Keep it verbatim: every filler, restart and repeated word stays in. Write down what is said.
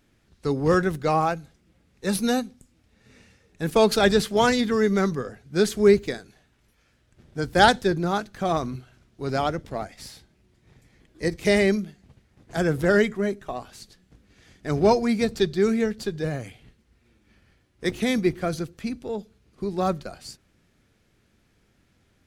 The Word of God, isn't it? And folks, I just want you to remember this weekend that that did not come without a price. It came at a very great cost. And what we get to do here today, it came because of people who loved us.